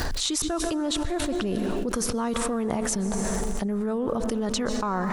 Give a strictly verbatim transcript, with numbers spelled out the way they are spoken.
She spoke English perfectly, with a slight foreign accent and a roll of the letter R.